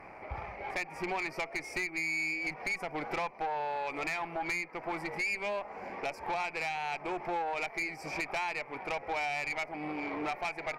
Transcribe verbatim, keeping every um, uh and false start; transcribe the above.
Senti Simone, so che segui il Pisa, purtroppo non è un momento positivo, la squadra dopo la crisi societaria purtroppo è arrivata in una fase particolare